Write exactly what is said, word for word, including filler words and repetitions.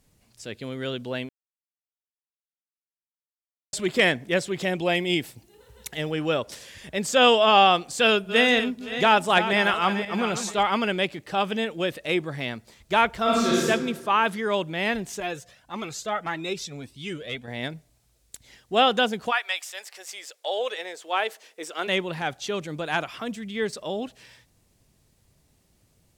So can we really blame? Yes, we can. Yes, we can blame Eve. And we will. And so um, so then God's like, man, I'm, I'm going to start, I'm going to make a covenant with Abraham. God comes to a seventy-five-year-old man and says, I'm going to start my nation with you, Abraham. Well, it doesn't quite make sense because he's old and his wife is unable to have children. But at one hundred years old,